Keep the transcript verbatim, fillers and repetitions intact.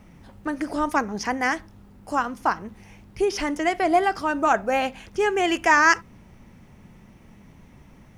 มันคือความฝันของฉันนะความฝันที่ฉันจะได้ไปเล่นละครบรอดเวย์ที่อเมริกา